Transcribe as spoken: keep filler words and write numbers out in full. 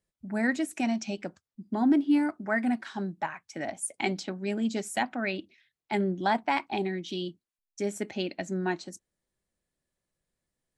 we're just going to take a moment here. We're going to come back to this and to really just separate and let that energy dissipate as much as